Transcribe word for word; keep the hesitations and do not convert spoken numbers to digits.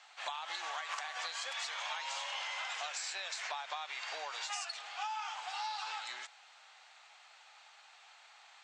Bobby right back to Zipser. Nice assist by Bobby Portis.